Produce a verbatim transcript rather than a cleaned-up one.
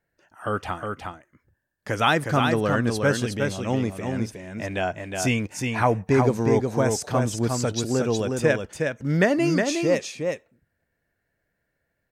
her time. Her time. Because I've come I've to learn, come to especially, learn, especially being on OnlyFans, OnlyFans and, uh, and uh, seeing, seeing how big how of a big request comes with comes such with little, such little a tip. tip. Men ain't Men shit. shit.